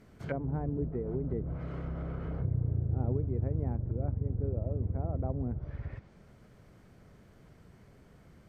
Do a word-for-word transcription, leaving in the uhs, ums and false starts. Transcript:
một trăm hai mươi triệu quý anh chị. À, quý anh chị thấy nhà cửa dân cư ở khá là đông à.